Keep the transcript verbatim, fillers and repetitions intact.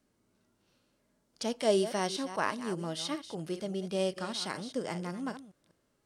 Trái cây và rau quả nhiều màu sắc cùng vitamin D có sẵn từ ánh nắng mặt